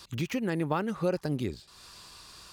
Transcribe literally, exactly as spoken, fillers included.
یہ چھ ننہ وانہٕ حیرت انگیز۔